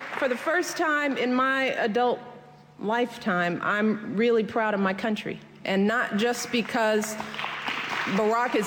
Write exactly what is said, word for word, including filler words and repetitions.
For the first time in my adult lifetime, I'm really proud of my country. And not just because Barack is